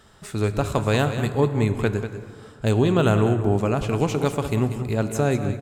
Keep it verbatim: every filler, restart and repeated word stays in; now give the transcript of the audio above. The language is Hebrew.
וזו הייתה חוויה מאוד מיוחדת. האירועים הללו בהובלה של ראש אגף החינוך אייל צייג